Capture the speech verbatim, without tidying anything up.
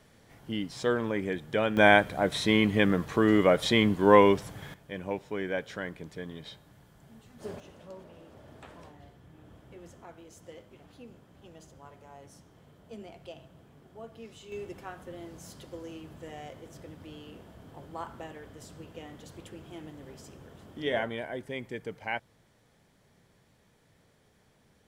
He certainly has done that. I've seen him improve. I've seen growth, and hopefully that trend continues. In terms of Jacoby, uh, it was obvious that you know he he missed a lot of guys in that game. What gives you the confidence to believe that it's going to be a lot better this weekend, just between him and the receivers? Yeah, I mean, I think that the pass.